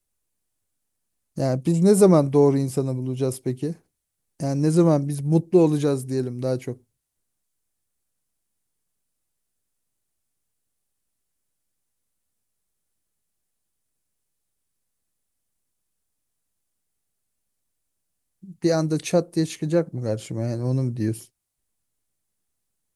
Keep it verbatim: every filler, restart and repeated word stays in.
Yani biz ne zaman doğru insanı bulacağız peki? Yani ne zaman biz mutlu olacağız diyelim daha çok. Bir anda çat diye çıkacak mı karşıma, yani onu mu diyorsun?